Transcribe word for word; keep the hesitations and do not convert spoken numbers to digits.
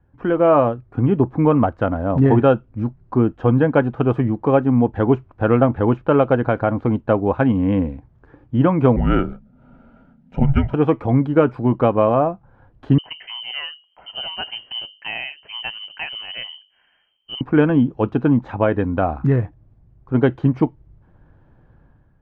인플레가 굉장히 높은 건 맞잖아요. 예. 거기다 육, 그 전쟁까지 터져서 유가가 지금 뭐 백오십, 배럴당 백오십 달러까지 갈 가능성이 있다고 하니 이런 경우에 전쟁 터져서 경기가 죽을까봐 긴 인플레는 어쨌든 잡아야 된다. 예. 그러니까 긴축